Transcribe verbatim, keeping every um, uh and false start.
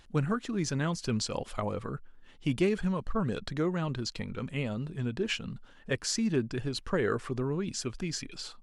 When Hercules announced himself, however, he gave him a permit to go round his kingdom and, in addition, acceded to his prayer for the release of Theseus.